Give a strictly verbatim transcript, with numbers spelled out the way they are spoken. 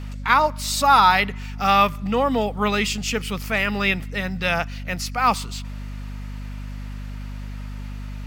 outside of normal relationships with family and and uh, and spouses.